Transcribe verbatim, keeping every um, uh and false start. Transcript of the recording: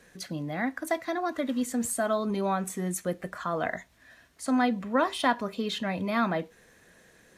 between there because I kind of want there to be some subtle nuances with the color. So my brush application right now, my